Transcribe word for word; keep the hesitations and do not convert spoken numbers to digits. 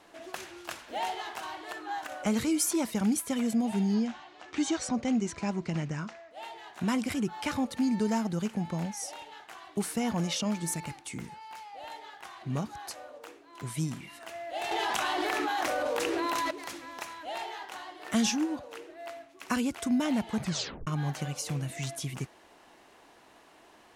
Elle réussit à faire mystérieusement venir plusieurs centaines d'esclaves au Canada, malgré les quarante mille dollars de récompense offerts en échange de sa capture. Morte ou vive. Un jour, Harriet Tubman a pointé son arme en direction d'un fugitif des